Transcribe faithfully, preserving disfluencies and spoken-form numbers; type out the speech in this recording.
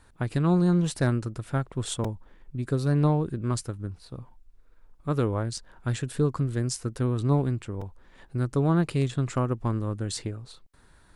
I can only understand that the fact was so, because I know it must have been so. Otherwise, I should feel convinced that there was no interval, and that the one occasion trod upon the other's heels.